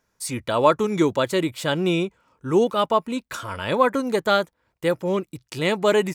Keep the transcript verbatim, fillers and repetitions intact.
सीटां वांटून घेवपाच्या रिक्षांनी लोक आपापली खाणांय वांटून घेतात तें पळोवन इतलें बरें दिसता.